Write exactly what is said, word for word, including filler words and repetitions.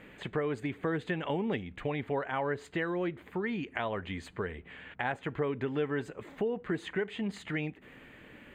Astepro is the first and only twenty-four hour steroid-free allergy spray. Astepro delivers full prescription strength